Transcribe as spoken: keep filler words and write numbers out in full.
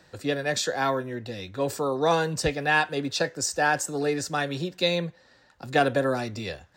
If you had an extra hour in your day, go for a run, take a nap, maybe check the stats of the latest Miami Heat game. I've got a better idea.